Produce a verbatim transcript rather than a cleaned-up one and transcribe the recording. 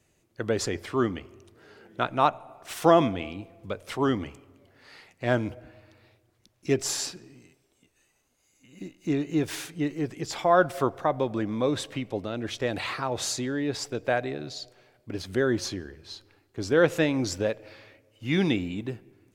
Everybody say, through me. Not, not from me, but through me. And it's, if, it's hard for probably most people to understand how serious that that is, but it's very serious. Because there are things that you need